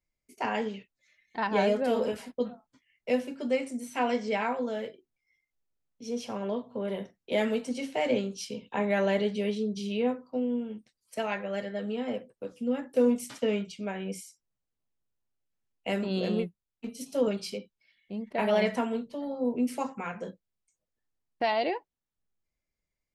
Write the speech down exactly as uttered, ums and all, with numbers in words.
estágio. Arrasou. E aí eu, tô, eu, fico, eu fico dentro de sala de aula, gente, é uma loucura. E é muito diferente a galera de hoje em dia com, sei lá, a galera da minha época, que não é tão distante, mas é, é muito, muito distante. Então... A galera tá muito informada. Sério?